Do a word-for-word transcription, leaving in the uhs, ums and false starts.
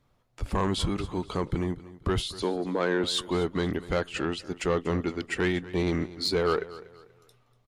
The pharmaceutical company Bristol Myers Squibb manufactures the drug under the trade name Zaret.